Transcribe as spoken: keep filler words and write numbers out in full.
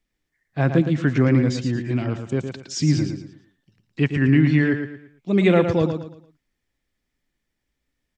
And thank you for joining us here in our fifth season. If you're new here, let me get our plug.